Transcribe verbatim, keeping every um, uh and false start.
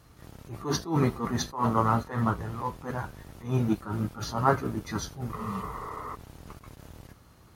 I costumi corrispondono al tema dell'opera e indicano il personaggio di ciascun ruolo.